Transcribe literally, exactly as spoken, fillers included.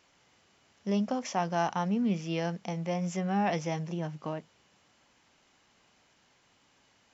Lengkok Saga Army Museum and Bethesda Assembly of God